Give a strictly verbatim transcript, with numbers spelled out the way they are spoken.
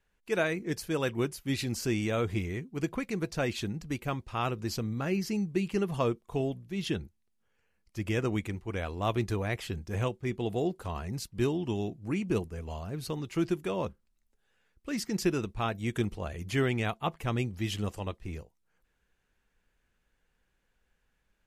G'day, it's Phil Edwards, Vision C E O here, with a quick invitation to become part of this amazing beacon of hope called Vision. Together we can put our love into action to help people of all kinds build or rebuild their lives on the truth of God. Please consider the part you can play during our upcoming Vision-a-thon appeal.